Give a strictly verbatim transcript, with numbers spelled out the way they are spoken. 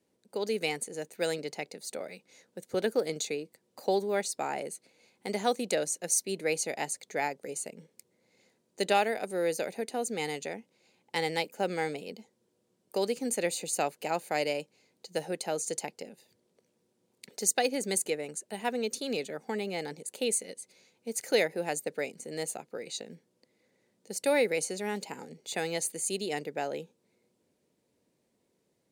Goldie Vance is a thrilling detective story, with political intrigue, Cold War spies, and a healthy dose of Speed Racer-esque drag racing. The daughter of a resort hotel's manager and a nightclub mermaid, Goldie considers herself Gal Friday to the hotel's detective. Despite his misgivings at having a teenager horning in on his cases, it's clear who has the brains in this operation. The story races around town, showing us the seedy underbelly,